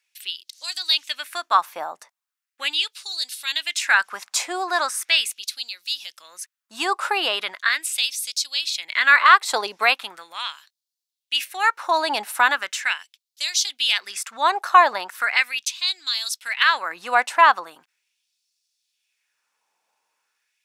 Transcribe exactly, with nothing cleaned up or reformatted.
feet, or the length of a football field. When you pull in front of a truck with too little space between your vehicles, you create an unsafe situation and are actually breaking the law. Before pulling in front of a truck, there should be at least one car length for every ten miles per hour you are traveling.